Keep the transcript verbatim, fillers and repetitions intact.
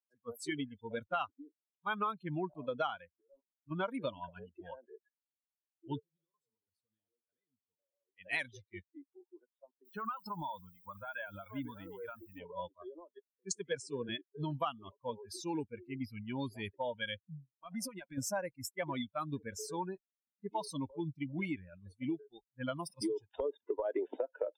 situazioni di povertà, ma hanno anche molto da dare. Non arrivano a mani vuote. Molti di loro sono persone energiche. C'è un altro modo di guardare all'arrivo dei migranti in Europa. Queste persone non vanno accolte solo perché bisognose e povere, ma bisogna pensare che stiamo aiutando persone che possono contribuire allo sviluppo della nostra società.